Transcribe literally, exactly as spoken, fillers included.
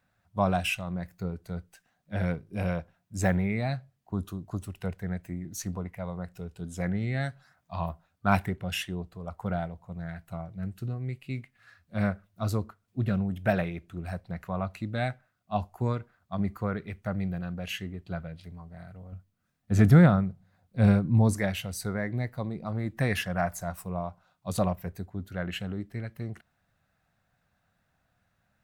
vallással megtöltött ö, ö, zenéje, kultúr, kultúrtörténeti szimbolikával megtöltött zenéje, a Máté Passiótól a korálokon át a nem tudom mikig, ö, azok ugyanúgy beleépülhetnek valakibe, akkor, amikor éppen minden emberségét levedli magáról. Ez egy olyan ö, mozgása a szövegnek, ami, ami teljesen rácáfol a, az alapvető kulturális előítéleteinkre.